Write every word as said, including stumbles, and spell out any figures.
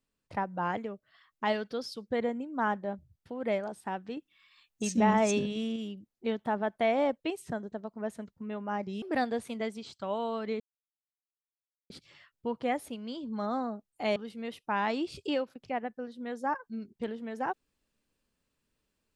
trabalho, aí eu tô super animada por ela, sabe? E Sim, sim. daí eu tava até pensando, eu tava conversando com meu marido, lembrando assim das histórias, porque assim, minha irmã é dos meus pais e eu fui criada pelos meus, a- pelos meus avós.